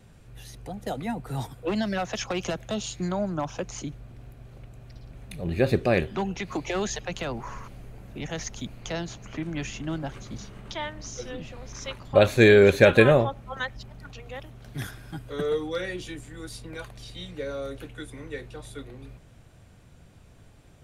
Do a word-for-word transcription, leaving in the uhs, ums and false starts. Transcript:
C'est pas interdit encore. Oui, non, mais en fait, je croyais que la pêche, non, mais en fait, si. Alors déjà, c'est pas elle. Donc du coup, K O, c'est pas K O. Il reste qui? Kams, Plume, Yoshino, Narki. Kams, je sais quoi. Bah, c'est euh, Athéna. Hein. euh, ouais, j'ai vu aussi Narki il y a quelques secondes, il y a quinze secondes.